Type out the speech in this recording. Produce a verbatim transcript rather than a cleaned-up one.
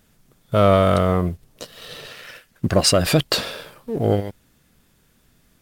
uh, en plass jeg er født, og